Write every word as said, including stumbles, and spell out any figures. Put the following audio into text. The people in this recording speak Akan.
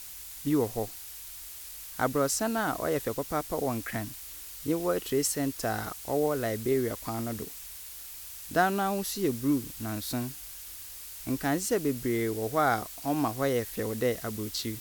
bi wɔ hɔ. Abrɔsan a ɔyɛ fɛ papaapa wɔ nkran Yewa Trade Center a ɔwɔ Liberia kwan no do. Dan no ahosuo yɛ blue na nson. Nkansia bebree wɔ hɔ a ɔma hɔ yɛ fɛw dɛ aburokyiri.